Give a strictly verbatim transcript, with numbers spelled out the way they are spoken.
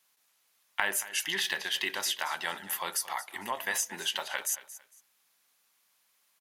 Als Spielstätte steht das Stadion im Volkspark im Nordwesten des Stadtteils.